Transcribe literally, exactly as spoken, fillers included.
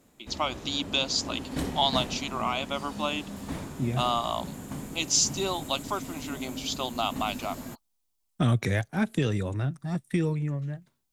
It's probably the best like online shooter I have ever played. Yeah. Um, it's still like first-person shooter games are still not my genre. Okay, I feel you on that. I feel you on that.